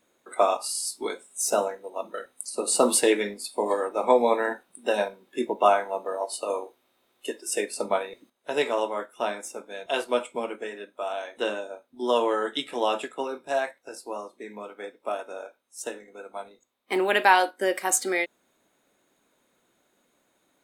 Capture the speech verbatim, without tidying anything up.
costs with selling the lumber. So some savings for the homeowner, then people buying lumber also get to save some money. I think all of our clients have been as much motivated by the lower ecological impact as well as being motivated by the saving a bit of money. And what about the customer?